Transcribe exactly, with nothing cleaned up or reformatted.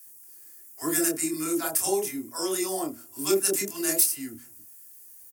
We're going to be moved. I told you early on, look at the people next to you.